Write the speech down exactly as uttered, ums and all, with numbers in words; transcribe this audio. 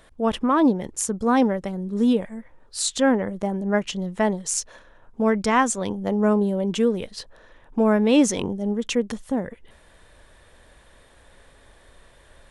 What monument sublimer than Lear, sterner than the Merchant of Venice, more dazzling than Romeo and Juliet, more amazing than Richard the Third?